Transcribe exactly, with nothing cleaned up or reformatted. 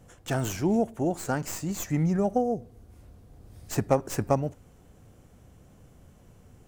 quinze jours pour cinq, six, huit mille euros. C'est pas, c'est pas mon...